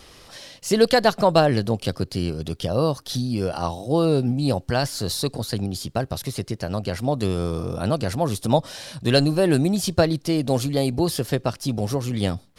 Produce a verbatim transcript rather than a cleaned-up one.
C'est le cas d'Arcambal, donc à côté de Cahors, qui a remis en place ce conseil municipal parce que c'était un engagement, de, un engagement justement de la nouvelle municipalité dont Julien Ibaud se fait partie. Bonjour Julien.